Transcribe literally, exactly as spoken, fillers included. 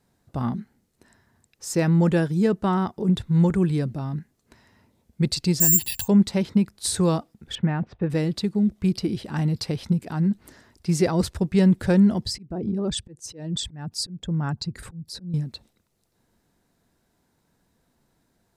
sehr moderierbar und modulierbar. Mit dieser Lichtstromtechnik zur Schmerzbewältigung biete ich eine Technik an, die Sie ausprobieren können, ob sie bei Ihrer speziellen Schmerzsymptomatik funktioniert.